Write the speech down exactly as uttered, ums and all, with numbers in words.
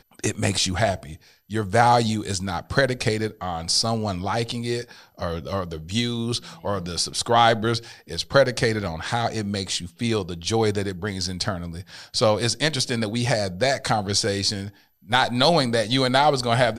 it makes you happy. Your value is not predicated on someone liking it or, or the views or the subscribers. It's predicated on how it makes you feel, the joy that it brings internally. So it's interesting that we had that conversation, not knowing that you and I was going to have